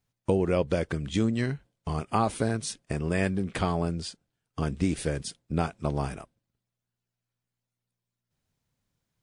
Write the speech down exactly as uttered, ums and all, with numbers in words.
Odell Beckham Junior on offense and Landon Collins on defense, not in the lineup.